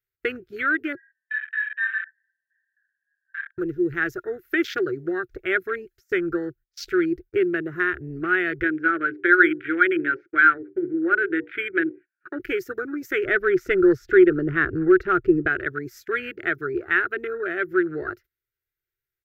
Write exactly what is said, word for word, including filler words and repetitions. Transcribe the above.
think you're getting someone who has officially walked every single street in Manhattan. Maya Gonzalez-Berry joining us. Wow, what an achievement. Okay, so when we say every single street in Manhattan, we're talking about every street, every avenue, every what?